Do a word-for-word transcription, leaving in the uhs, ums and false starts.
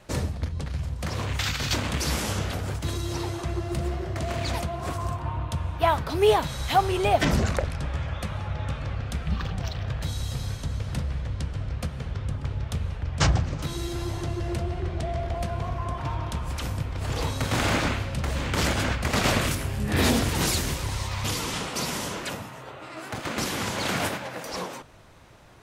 Yeah, come here. Help me lift.